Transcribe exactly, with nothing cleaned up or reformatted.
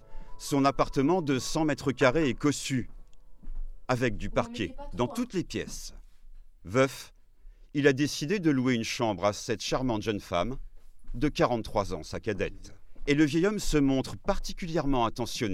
Son appartement de cent mètres carrés est cossu, avec du parquet dans toutes les pièces. Veuf, il a décidé de louer une chambre à cette charmante jeune femme de quarante-trois ans, sa cadette. Et le vieil homme se montre particulièrement attentionné.